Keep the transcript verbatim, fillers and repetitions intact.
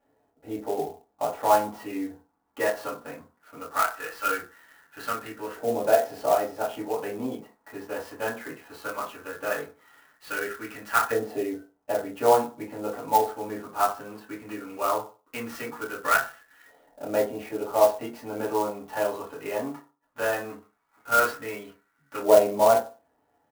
people are trying to get something from the practice. So for some people, a form of exercise is actually what they need because they're sedentary for so much of their day. So if we can tap into every joint, we can look at multiple movement patterns, we can do them well, in sync with the breath, and making sure the class peaks in the middle and tails off at the end, then personally, the way my